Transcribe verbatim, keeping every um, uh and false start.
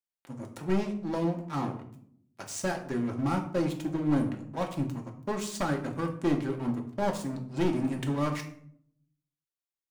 For the three long hours I sat there with my face to the window, watching for the first sight of her figure on the crossing leading into our street.